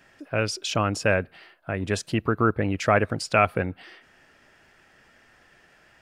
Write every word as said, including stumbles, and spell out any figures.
as Sean said, uh, you just keep regrouping, you try different stuff, and